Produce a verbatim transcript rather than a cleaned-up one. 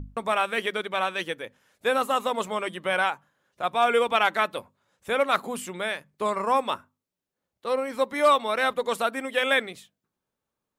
παραδέχεται ό,τι παραδέχεται. Δεν θα σταθώ όμως μόνο εκεί πέρα. Θα πάω λίγο παρακάτω. Θέλω να ακούσουμε τον Ρώμα. Τον ηθοποιό, μωρέ, από το Κωνσταντίνου και Ελένης.